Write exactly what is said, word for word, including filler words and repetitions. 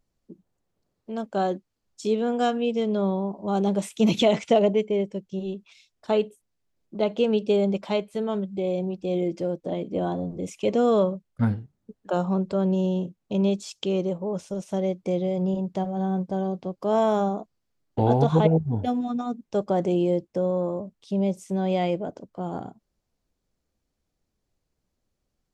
なんか自分が見るのはなんか好きなキャラクターが出てるとき、かいつだけ見てるんで、かいつまんで見てる状態ではあるんですけど、はい。なんか本当に エヌエイチケー で放送されてる忍たま乱太郎とか、あおと流行っー、たものとかで言うと、鬼滅の刃とか、